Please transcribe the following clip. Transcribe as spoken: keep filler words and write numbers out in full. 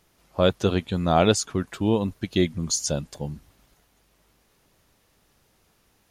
Heute regionales Kultur- und Begegnungszentrum.